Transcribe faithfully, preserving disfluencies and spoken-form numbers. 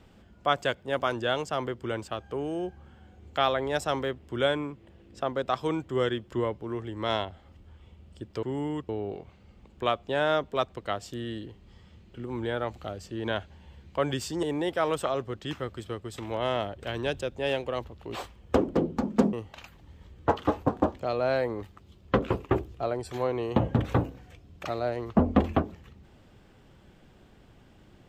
pajaknya panjang sampai bulan satu, kalengnya sampai bulan sampai tahun dua ribu dua puluh lima gitu. Tuh, platnya plat Bekasi, dulu belinya orang Bekasi. Nah, kondisinya ini kalau soal bodi bagus-bagus semua, hanya catnya yang kurang bagus. Nih, kaleng kaleng semua ini, kaleng